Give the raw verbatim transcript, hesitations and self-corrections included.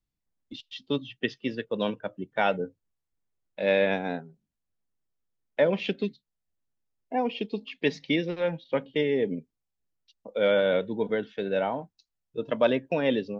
Instituto de Pesquisa Econômica Aplicada é, é um instituto é um instituto de pesquisa, só que é, do governo federal. Eu trabalhei com eles, né?